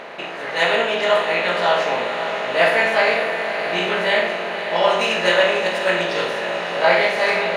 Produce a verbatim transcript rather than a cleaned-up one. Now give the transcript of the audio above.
The revenue nature of items are shown. Left hand side represents all the revenue expenditures. Right hand side